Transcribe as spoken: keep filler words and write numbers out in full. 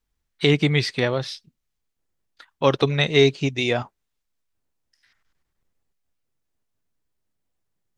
एक ही मिस किया बस। और तुमने एक ही दिया।